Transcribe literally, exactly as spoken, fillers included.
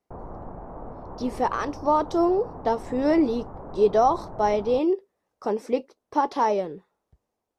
Die Verantwortung dafür liegt jedoch bei den Konfliktparteien.